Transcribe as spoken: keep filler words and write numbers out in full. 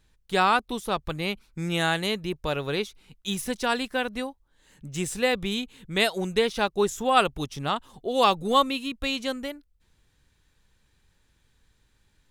क्या तुस अपने ञ्याणें दी परवरश इस चाल्ली करदे ओ? जिसलै बी में उं'दे शा कोई सुआल पुच्छनां, ओह् अग्गुआं मिगी पेई जंदे न।